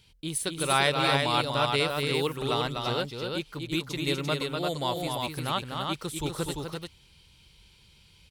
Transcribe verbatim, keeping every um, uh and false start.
इस कराए दी अमारता दे फ्लोर प्लान च इक बिच्च निर्मत होम आफिस दिक्खना इक सुखद